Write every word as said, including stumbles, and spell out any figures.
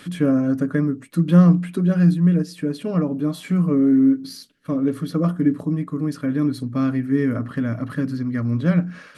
Tu as, t'as quand même plutôt bien, plutôt bien résumé la situation. Alors bien sûr, euh, c- enfin, il faut savoir que les premiers colons israéliens ne sont pas arrivés euh, après la, après la Deuxième Guerre mondiale.